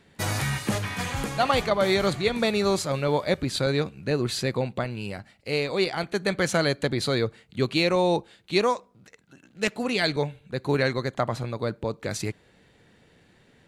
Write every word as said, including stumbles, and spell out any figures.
Damas y caballeros, bienvenidos a un nuevo episodio de Dulce Compañía. Eh, oye, antes de empezar este episodio, yo quiero, quiero descubrir algo, descubrir algo que está pasando con el podcast. Y es